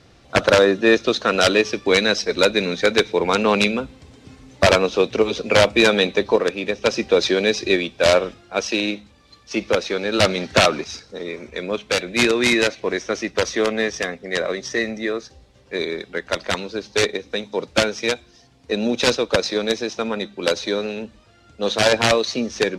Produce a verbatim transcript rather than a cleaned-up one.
A través de estos canales se pueden hacer las denuncias de forma anónima para nosotros rápidamente corregir estas situaciones, evitar así situaciones lamentables. Eh, hemos perdido vidas por estas situaciones, se han generado incendios, eh, recalcamos este, esta importancia. En muchas ocasiones esta manipulación nos ha dejado sin servicio